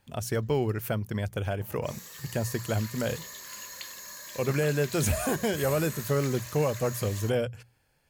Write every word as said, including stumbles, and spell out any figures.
Alltså jag bor femtio meter härifrån. Du kan cykla hem till mig. Och då blev det lite så, jag var lite full, lite kåt också. Så det,